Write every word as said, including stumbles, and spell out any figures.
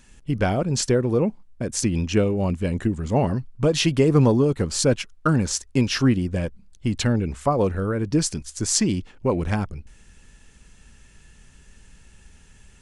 He bowed and stared a little at seeing Joe on Vancouver's arm, but she gave him a look of such earnest entreaty that he turned and followed her at a distance to see what would happen.